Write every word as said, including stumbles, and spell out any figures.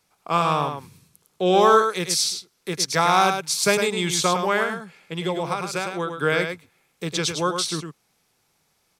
Um, or it's it's God sending you somewhere, and you go, well, how does that work, Greg? It just works through